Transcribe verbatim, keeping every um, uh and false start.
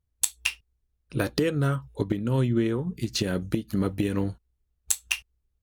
Latin-na obino yweo i ceng abic mabino.